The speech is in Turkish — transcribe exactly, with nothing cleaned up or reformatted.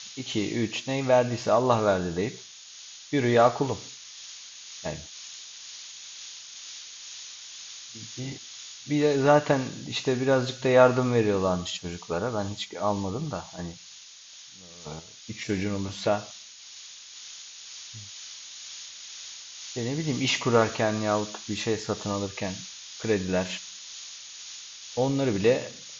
iki, üç neyi verdiyse Allah verdi deyip yürü ya kulum. Yani bir de zaten işte birazcık da yardım veriyorlarmış çocuklara. Ben hiç almadım da hani üç çocuğun olursa işte ne bileyim iş kurarken yahut bir şey satın alırken krediler onları bile